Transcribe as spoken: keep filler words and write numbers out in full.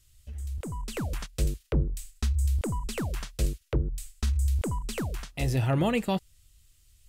As a harmonic